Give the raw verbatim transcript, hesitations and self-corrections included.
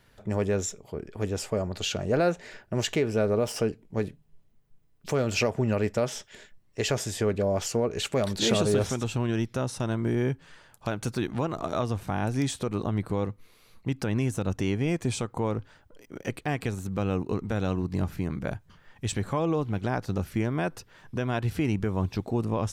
hogy ez, hogy, hogy ez folyamatosan jelez. Na most képzeld el azt, hogy, hogy folyamatosan hunyorítasz, és azt hiszi, hogy alszol, és folyamatosan... És azt, hogy folyamatosan hunyorítasz, hanem ő... Hanem, tehát, hogy van az a fázis, tudod, amikor mit tudom, nézed a tévét, és akkor elkezdesz bele, belealudni a filmbe. És még hallod, meg látod a filmet, de már félig be van csukódva